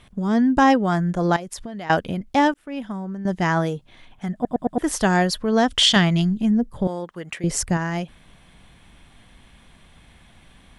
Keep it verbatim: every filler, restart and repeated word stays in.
One by one, the lights went out in every home in the valley, and all the stars were left shining in the cold, wintry sky.